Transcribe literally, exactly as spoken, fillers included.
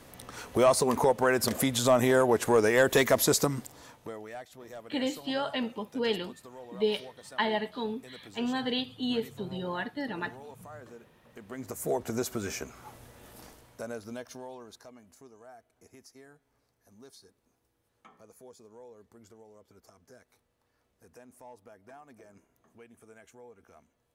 We also incorporated some features on here, which were the air take-up system. Creció en Pozuelo de Alarcón, en Madrid, y estudió arte dramático. It brings the fork to this position. Then as the next roller is coming through the rack, it hits here and lifts it. By the force of the roller, it brings the roller up to the top deck. It then falls back down again, waiting for the next roller to come.